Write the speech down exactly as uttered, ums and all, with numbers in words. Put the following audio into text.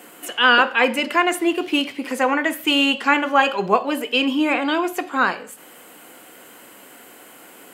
Up, I did kind of sneak a peek because I wanted to see kind of like what was in here, and I was surprised.